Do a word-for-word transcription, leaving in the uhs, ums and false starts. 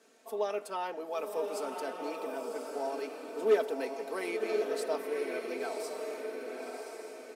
A lot of time we want to focus on technique and have a good quality because we have to make the gravy and the stuffing and everything else.